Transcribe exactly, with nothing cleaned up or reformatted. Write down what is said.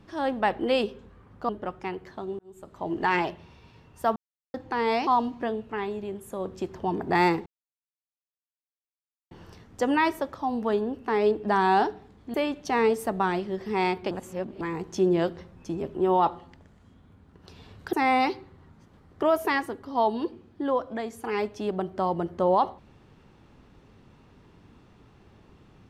เคยแบบนี้ก็ประกันเครื่องสังคมได้สวัสดิ์แต่พร้อมเปลืองไปเรียนโซจิตธรรมดาจำนายสังคมวิ่งแต่เด้อได้ใจสบายคือหาเก่งเสียมาจีเยกจีเยกหยอบแค่กลัวซาสังคมลวดได้สายจีบรรโตบรรโต